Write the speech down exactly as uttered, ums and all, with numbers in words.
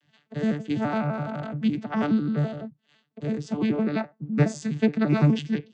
فيها بيتعمل سوي ولا لأ، بس الفكرة إنها مش ليا.